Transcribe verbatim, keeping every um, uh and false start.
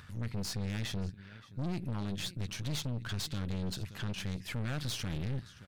reconciliation, we acknowledge the traditional custodians of country throughout Australia